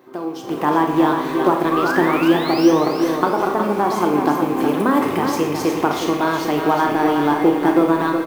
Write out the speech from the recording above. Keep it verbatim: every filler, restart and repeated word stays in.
Hospitalària, quatre més que en el dia anterior. El Departament de Salut ha confirmat que cent set persones a Igualada i la Conca d'Òdena